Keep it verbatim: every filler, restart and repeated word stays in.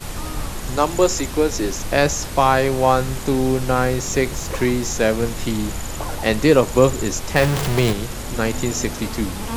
Number sequence is S five one two nine six three seven T and date of birth is tenth May nineteen sixty-two.